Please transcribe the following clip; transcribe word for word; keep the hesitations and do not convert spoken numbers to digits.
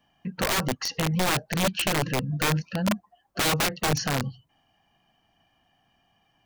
to addicts, and he had three children, Duncan, Robert, and Sally.